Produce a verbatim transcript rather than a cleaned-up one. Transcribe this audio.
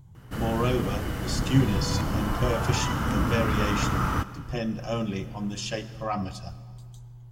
Moreover, the skewness and coefficient of variation depend only on the shape parameter.